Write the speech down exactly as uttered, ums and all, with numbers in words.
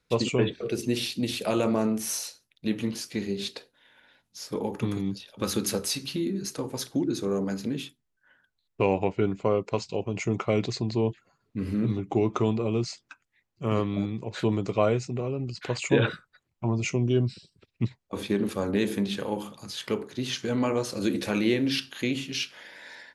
Das Ich, ich schon. glaube, das ist nicht, nicht allermanns Lieblingsgericht. So Hm. Oktopus. Aber so Tzatziki ist doch was Gutes, oder meinst du nicht? Doch, auf jeden Fall. Passt auch, wenn es schön kalt ist und so. Mhm. Mit Gurke und alles. Ja, Ähm, auch so mit Reis und allem. Das passt schon. ja, Kann man sich schon geben. auf jeden Fall. Nee, finde ich auch. Also ich glaube, Griechisch wäre mal was. Also Italienisch, Griechisch.